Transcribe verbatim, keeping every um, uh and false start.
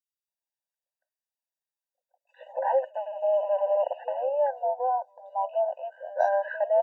فهي الموضوع الموضوع ايه بيبقى خلايا